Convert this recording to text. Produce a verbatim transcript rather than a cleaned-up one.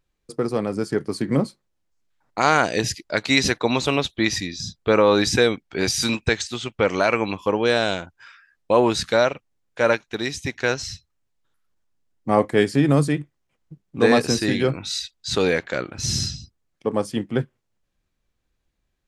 las personas de ciertos signos. Ah, es que aquí dice cómo son los Piscis, pero dice, es un texto súper largo, mejor voy a, voy a buscar características Ah, ok, sí, no, sí. Lo más de sencillo, signos zodiacales. lo más simple.